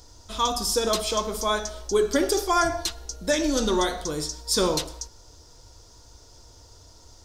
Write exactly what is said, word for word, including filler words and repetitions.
how to set up Shopify with Printify, then you're in the right place. So